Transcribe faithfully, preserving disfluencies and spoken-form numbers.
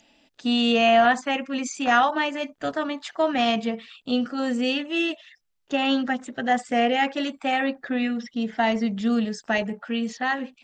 que é uma série policial, mas é totalmente de comédia. Inclusive, quem participa da série é aquele Terry Crews, que faz o Julius, pai do Chris, sabe?